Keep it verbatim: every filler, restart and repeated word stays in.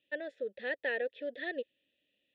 ବର୍ତ୍ତମାନ ସୁଦ୍ଧା ତାର କ୍ଷୁଧା ନି